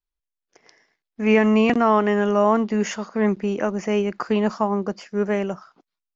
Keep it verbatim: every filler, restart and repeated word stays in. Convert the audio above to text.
Bhí an naíonán ina lán dúiseach roimpe agus é ag craoinneáin go trúbhéalach.